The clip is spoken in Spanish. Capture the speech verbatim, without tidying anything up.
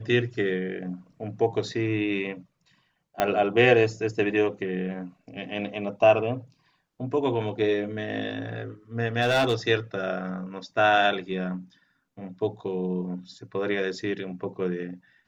Decir que un poco sí, al, al ver este, este video que en, en la tarde, un poco como que me, me, me ha dado cierta nostalgia, un poco, se podría decir, un poco de